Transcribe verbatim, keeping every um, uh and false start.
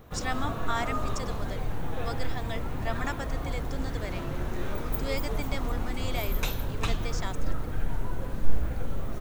ശ്രമം ആരംഭിച്ചതു മുതൽ ഉപഗ്രഹങ്ങൾ ഭ്രമണപഥത്തിലെത്തുന്നതുവരെ ഉദ്വേഗത്തിൻ്റെ മുൾമുനയിലായിരുന്നു ഇവിടുത്തെ ശാസ്ത്രജ്ഞർ.